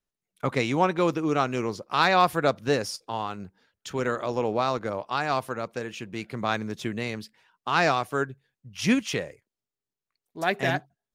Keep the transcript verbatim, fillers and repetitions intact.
Okay, you want to go with the udon noodles. I offered up this on Twitter a little while ago. I offered up that it should be combining the two names. I offered Juche. Like that.